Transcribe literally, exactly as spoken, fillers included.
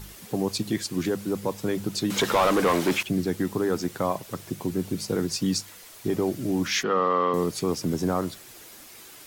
pomocí těch služeb zaplacených to celý překládáme do angličtiny z jakýkoliv jazyka a pak ty cognitive services jedou už, co zase mezinárodní